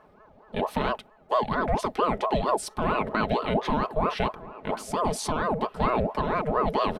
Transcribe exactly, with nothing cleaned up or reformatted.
In fact, the elders appeared to be inspired by the angelic worship, and so the soil declared God worthy of